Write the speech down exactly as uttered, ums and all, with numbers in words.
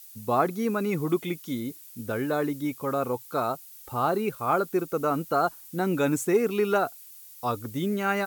ಬಾಡ್ಗಿ ಮನಿ ಹುಡಕ್ಲಿಕ್ಕಿ ದಳ್ಳಾಳಿಗಿ ಕೊಡ ರೊಕ್ಕಾ ಭಾರೀ ಹಾಳತಿರ್ತದ ಅಂತ ನಂಗನಸೇ ಇರ್ಲಿಲ್ಲಾ. ಅಗ್ದೀ ನ್ಯಾಯ!